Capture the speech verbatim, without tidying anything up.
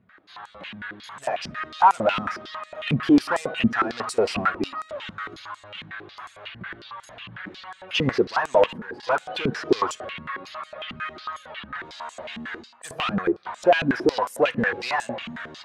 Next, out of bounds, keyframe and time it to a song beat. Change the blend mode from reflect to explosion. And finally, to add this little flicker at the end,